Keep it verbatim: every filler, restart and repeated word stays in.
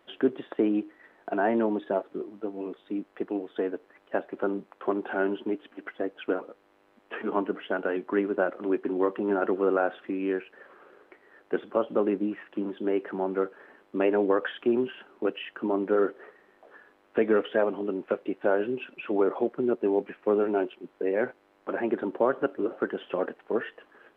it's good to see, and I know myself that, that we'll see, people will say that Castleton Twin Towns needs to be protected as well. two hundred percent I agree with that, and we've been working on that over the last few years. There's a possibility these schemes may come under minor work schemes, which come under figure of seven hundred fifty thousand. So we're hoping that there will be further announcements there. But I think it's important that Lifford has started first.